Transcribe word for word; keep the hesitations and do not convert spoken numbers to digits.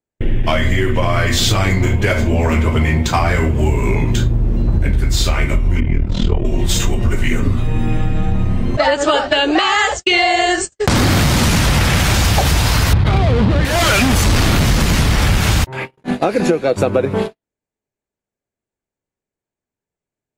I hereby sign the death warrant of an entire world, and consign a million souls to oblivion. That's what the mask is! Oh, my heavens! I can choke out somebody.